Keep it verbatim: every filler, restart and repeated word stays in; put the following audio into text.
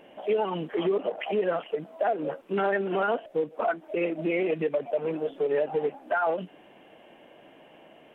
que yo no quiero aceptarla. Una vez más, por parte del Departamento de Seguridad del Estado,